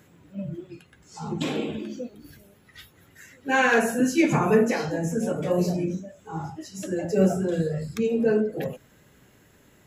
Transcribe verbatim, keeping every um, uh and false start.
那实序法门讲的是什么东西啊？其实就是因跟果。